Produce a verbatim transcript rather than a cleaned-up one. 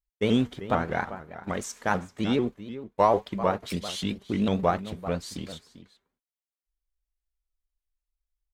tem que pagar. Mas cadê o pau que bate em Chico e não bate em Francisco?